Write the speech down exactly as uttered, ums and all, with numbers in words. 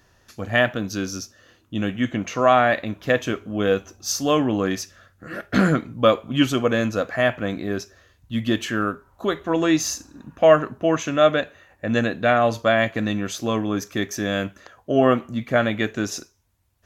what happens is, is, you know, you can try and catch it with slow release, but usually what ends up happening is you get your quick release part portion of it, and then it dials back, and then your slow release kicks in, or you kind of get this